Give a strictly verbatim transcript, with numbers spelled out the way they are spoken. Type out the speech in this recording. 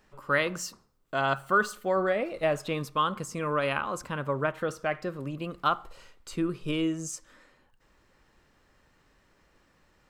Craig's uh, first foray as James Bond, Casino Royale, is kind of a retrospective leading up to his